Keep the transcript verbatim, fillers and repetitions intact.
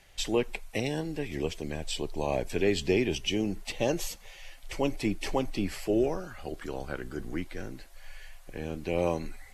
Slick, and you're listening to Matt Slick Live. Today's date is June tenth, twenty twenty-four. Hope you all had a good weekend. And um,